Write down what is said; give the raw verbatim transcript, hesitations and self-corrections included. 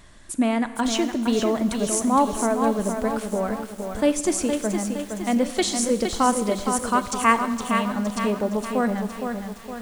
This man ushered the beetle into a small parlor with a brick floor, placed a seat for him, and officiously deposited his cocked hat and cane on the table before him.